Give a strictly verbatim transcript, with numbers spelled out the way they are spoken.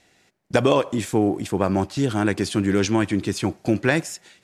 D'abord, il faut, il faut pas mentir, hein, la question du logement est une question complexe